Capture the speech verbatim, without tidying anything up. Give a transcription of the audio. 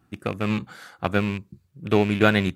Adică avem, avem două milioane în